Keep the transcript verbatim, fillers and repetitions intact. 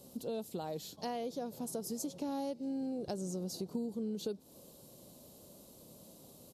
und äh, Fleisch. Äh, ich habe fast auf Süßigkeiten, also sowas wie Kuchen, Chips.